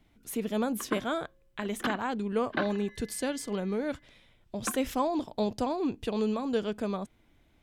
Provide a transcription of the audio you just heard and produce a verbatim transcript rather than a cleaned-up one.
C'est vraiment différent à l'escalade où là, on est toute seule sur le mur, on s'effondre, on tombe, puis on nous demande de recommencer.